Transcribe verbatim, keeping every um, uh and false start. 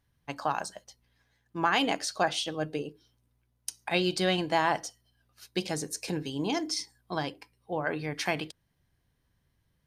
my closet. My next question would be, are you doing that because it's convenient? Like, or you're trying to